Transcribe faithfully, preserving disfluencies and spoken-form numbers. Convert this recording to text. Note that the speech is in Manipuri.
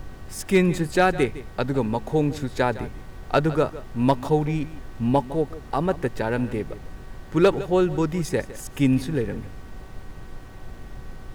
ꯁ꯭ꯀꯤꯟꯁꯨ ꯆꯥꯗꯦ ꯑꯗꯨꯒ ꯃꯈꯣꯡꯁꯨ ꯆꯥꯗꯦ ꯑꯗꯨꯒ ꯃꯈꯧꯔꯤ ꯃꯀꯣꯛ ꯑꯃꯠꯇ ꯆꯥꯔꯝꯗꯦꯕ ꯄꯨꯂꯞ ꯍꯣꯜ ꯕꯣꯗꯤꯁꯦ ꯁ꯭ꯀꯤꯟꯁꯨ ꯂꯩꯔꯝꯃꯤ꯫